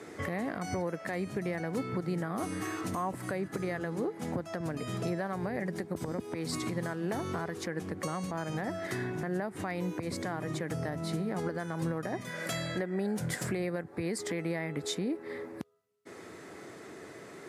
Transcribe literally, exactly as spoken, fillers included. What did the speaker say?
அப்புறம் ஒரு கைப்பிடி அளவு புதினா, ஆஃப் கைப்பிடி அளவு கொத்தமல்லி, இதான் நம்ம எடுத்துக்க போகிற பேஸ்ட். இது நல்லா அரைச்சி எடுத்துக்கலாம். பாருங்கள், நல்லா ஃபைன் பேஸ்ட்டாக அரைச்சி எடுத்தாச்சு. அவ்வளோதான், நம்மளோட இந்த மின்ட் ஃப்ளேவர் பேஸ்ட் ரெடி ஆகிடுச்சு.